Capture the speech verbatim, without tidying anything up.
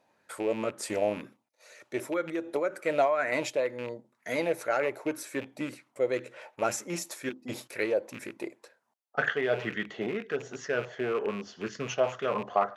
Formation. Bevor wir dort genauer einsteigen, eine Frage kurz für dich vorweg. Was ist für dich Kreativität? Ah, Kreativität, das ist ja für uns Wissenschaftler und Praktiker